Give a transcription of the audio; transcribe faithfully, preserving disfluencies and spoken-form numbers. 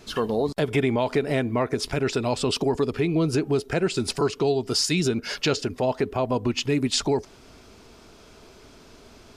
score goals. Evgeny Malkin and Marcus Pettersson also score for the Penguins. It was Pettersson's first goal of the season. Justin Falk and Pavel Buchnevich score